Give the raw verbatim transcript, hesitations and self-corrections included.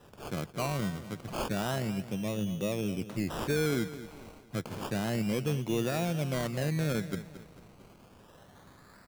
שעתיים, אחר שתיים, איתמר ענבר וקריסק, אחר שתיים, עדן גולן המאמנת.